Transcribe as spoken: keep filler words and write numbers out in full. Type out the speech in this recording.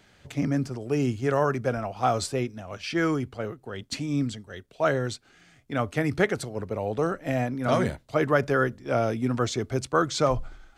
came into the league. He had already been at Ohio State and L S U. He played with great teams and great players. You know, Kenny Pickett's a little bit older, and, you know, oh, yeah. he played right there at uh, University of Pittsburgh. So